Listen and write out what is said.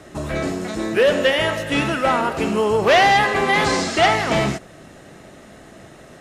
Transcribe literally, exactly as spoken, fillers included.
They'll dance to the rock and roll. Well,